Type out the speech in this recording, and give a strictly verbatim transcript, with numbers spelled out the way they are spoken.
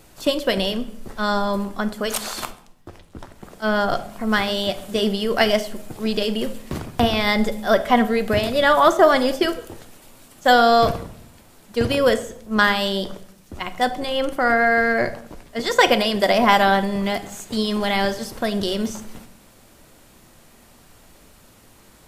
changed my name um, on Twitch uh, for my debut, I guess, re-debut, and like kind of rebrand, you know, also on YouTube. So Doobie was my backup name for, it's just like a name that I had on Steam when I was just playing games.